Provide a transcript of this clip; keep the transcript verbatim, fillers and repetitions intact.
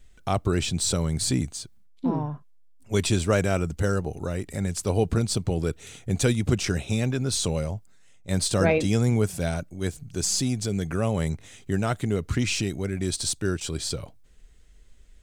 Operation Sowing Seeds, mm. which is right out of the parable, right? And it's the whole principle that until you put your hand in the soil and start right. dealing with that, with the seeds and the growing, you're not going to appreciate what it is to spiritually sow.